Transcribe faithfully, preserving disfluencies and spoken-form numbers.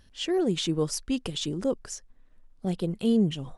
Surely she will speak as she looks, like an angel.